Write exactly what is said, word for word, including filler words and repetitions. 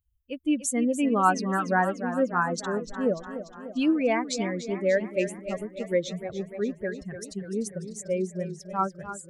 If the obscenity laws are not radically revised or repealed, few reactionaries will dare to face the public derision that will freak their attempts to use them to stay women's progress.